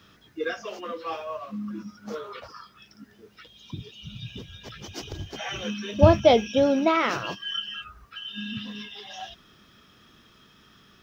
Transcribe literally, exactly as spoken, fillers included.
Yeah, that's on one of my. Uh, what to do now?